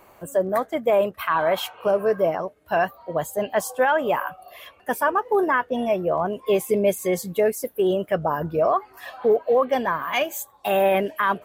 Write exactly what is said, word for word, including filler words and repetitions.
sa Notre Dame Parish, Cloverdale, Perth, Western Australia. Kasama po natin ngayon is si Missus Josephine Cabagio, who organized and um,